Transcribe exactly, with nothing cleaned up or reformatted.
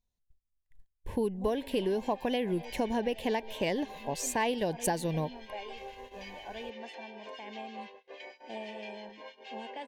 Football খেলুৱৈসকলে ৰুক্ষভাৱে খেলা খেল সঁচাই লজ্জাজনক।